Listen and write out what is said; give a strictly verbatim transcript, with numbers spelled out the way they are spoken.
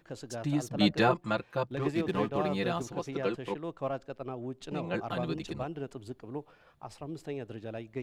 TS beta, മെർക്കാപ്റ്റോ, ethanol തുടങ്ങിയ രാസവസ്തുക്കൾ നിങ്ങൾ അനുവദിക്കുന്നു.